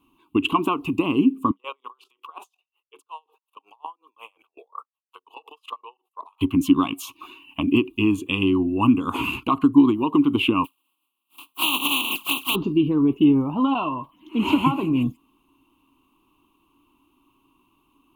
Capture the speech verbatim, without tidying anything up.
which comes out today from Yale University Press. It's called The Long Land War, The Global Struggle for Occupancy Rights. And it is a wonder. Doctor Gooley, welcome to the show. Good to be here with you. Hello. Thanks for having me.